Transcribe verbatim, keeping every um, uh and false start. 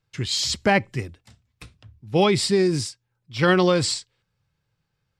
respected voices, journalists,